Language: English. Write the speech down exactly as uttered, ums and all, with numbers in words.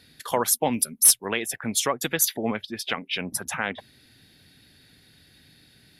Correspondence relates a constructivist form of disjunction to tag.